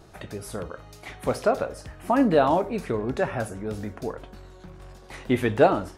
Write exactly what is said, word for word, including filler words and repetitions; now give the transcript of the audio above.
to be a server. For starters, find out if your router has a U S B port. If it does,